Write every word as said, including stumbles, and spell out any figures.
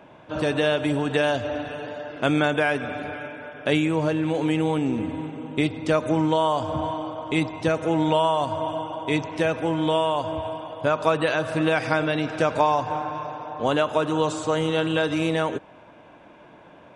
اهتدى بهداه. أما بعد، أيها المؤمنون، اتقوا الله اتقوا الله اتقوا الله فقد أفلح من اتقاه. ولقد وصينا الذين